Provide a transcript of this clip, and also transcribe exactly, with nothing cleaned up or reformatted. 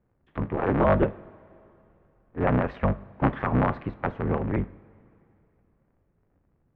allemande, la nation, contrairement à ce qui se passe aujourd'hui,